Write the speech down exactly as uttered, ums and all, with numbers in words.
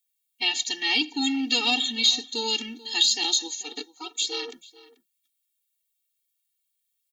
Efternij koenen de organisatoren haar zelfs wel voor de kop slaan.